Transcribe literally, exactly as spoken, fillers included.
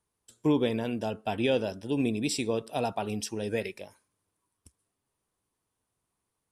Provenen del període de domini visigot a la península Ibèrica.